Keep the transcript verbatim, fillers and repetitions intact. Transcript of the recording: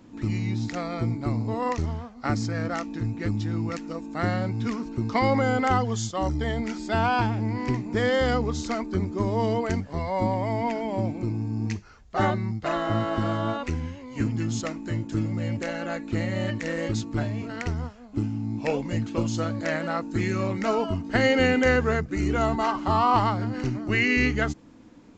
Please turn on. I set out to get you with a fine tooth comb, and I was soft inside. There was something going on. Bam, bam. You do something to me that I can't explain. Hold me closer and I feel no pain in every beat of my heart. We got